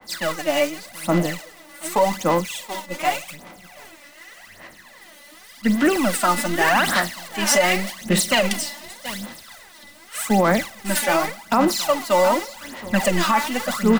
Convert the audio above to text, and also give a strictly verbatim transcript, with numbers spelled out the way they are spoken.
schilderijen van de foto's bekijken. De bloemen van vandaag die zijn bestemd voor mevrouw Ans van Tol met een hartelijke groet